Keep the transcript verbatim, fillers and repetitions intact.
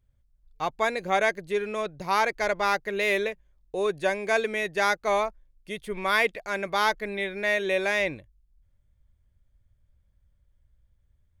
अपन घरक जीर्णोद्धार करबाक लेल ओ जङ्गलमे जा कऽ किछु माटि अनबाक निर्णय लेलनि।